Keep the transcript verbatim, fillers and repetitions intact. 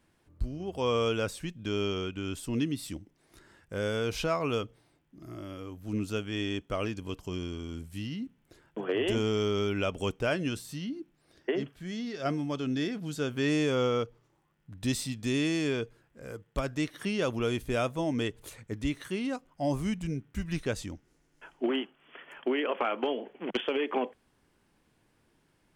pour euh, la suite de, de son émission. Euh, Charles, euh, vous nous avez parlé de votre vie, oui. de la Bretagne aussi, et, et puis à un moment donné, vous avez euh, décidé, euh, pas d'écrire, vous l'avez fait avant, mais d'écrire en vue d'une publication. Oui, oui, enfin bon, vous savez, quand